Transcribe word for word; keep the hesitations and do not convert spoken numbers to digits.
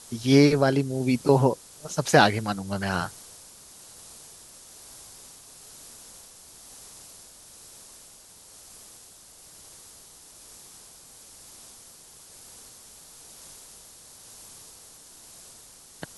ये वाली मूवी तो हो- सबसे आगे मानूंगा मैं, हाँ।